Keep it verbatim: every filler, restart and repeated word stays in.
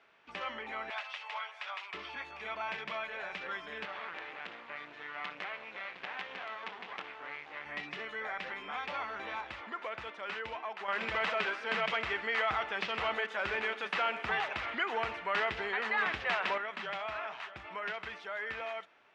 Some me know that she wants some. Shake your body, body, that's crazy. Hands around and get hands everywhere, bring my girl, yeah. Me about to tell you what I want, better listen up and give me your attention while me telling you to stand fresh. Me want more of him, more of ya, more of his joy, love.